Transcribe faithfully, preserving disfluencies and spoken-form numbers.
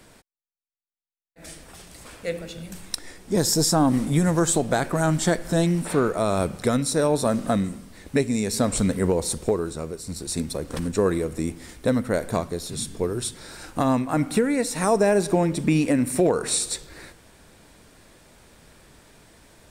You had a question here? Yes, this um, universal background check thing for uh, gun sales, I'm, I'm making the assumption that you're both supporters of it, since it seems like the majority of the Democrat caucus is supporters. Um, I'm curious how that is going to be enforced.